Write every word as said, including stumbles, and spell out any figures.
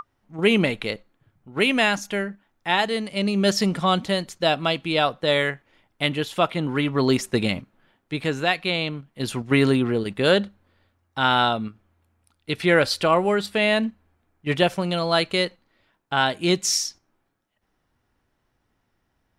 remake it, remaster, add in any missing content that might be out there, and just fucking re-release the game. Because that game is really, really good. Um, if you're a Star Wars fan, you're definitely going to like it. Uh, it's...